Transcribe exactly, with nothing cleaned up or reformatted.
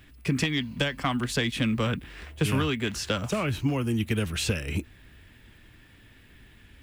continued that conversation, but just yeah. really good stuff. It's always more than you could ever say.